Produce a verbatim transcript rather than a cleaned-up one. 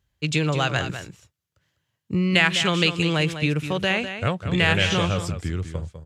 June eleventh. National, National Making, Making Life, Life Beautiful, Beautiful Day. Day. Okay. National, National House of Beautiful.